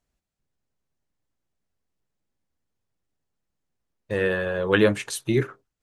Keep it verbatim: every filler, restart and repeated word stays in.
آه، ويليام شكسبير.